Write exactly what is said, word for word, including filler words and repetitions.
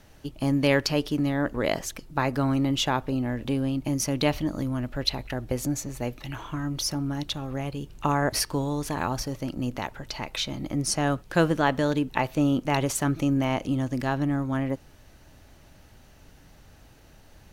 and they're taking their risk by going and shopping or doing. And so definitely want to protect our businesses. They've been harmed so much already. Our schools, I also think, need that protection. And so COVID liability, I think that is something that, you know, the governor wanted to